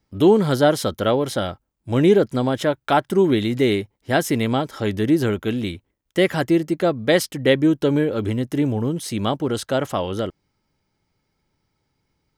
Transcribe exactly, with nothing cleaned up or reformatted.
दोन हजार सतरा वर्सा मणी रत्नमाच्या कात्रु वेलीदेय ह्या सिनेमांत हैदरी झळकल्ली, ते खातीर तिका बॅस्ट डॅब्यू तमिळ अभिनेत्री म्हुणून सिमा पुरस्कार फावो जालो.